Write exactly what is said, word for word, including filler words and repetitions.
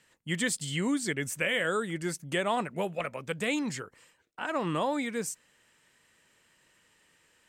You just use it. It's there. You just get on it. Well, what about the danger? I don't know. You just...